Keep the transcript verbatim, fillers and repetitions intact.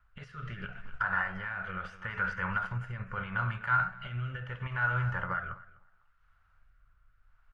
Es útil para hallar los ceros de una función polinómica en un determinado intervalo.